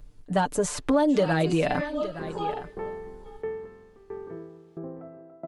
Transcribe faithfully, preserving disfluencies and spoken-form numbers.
That's a splendid idea.